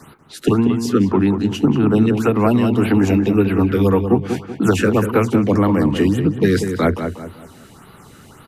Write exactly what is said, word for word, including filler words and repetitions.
Stronnictwem politycznym które nieprzerwanie od osiemdziesiątego dziewiątego roku zasiada w każdym parlamencie. I zwykle jest tak,